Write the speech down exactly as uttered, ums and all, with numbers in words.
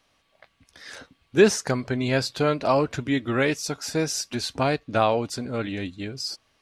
This company has turned out to be a great success despite doubts in earlier years.